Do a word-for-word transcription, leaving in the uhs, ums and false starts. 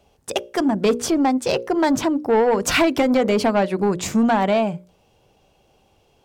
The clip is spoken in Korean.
쬐끔만 며칠만 쬐끔만 참고 잘 견뎌내셔가지고 주말에